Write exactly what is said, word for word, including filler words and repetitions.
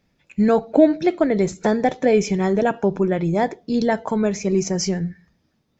No cumple con el estándar tradicional de la popularidad y la comercialización.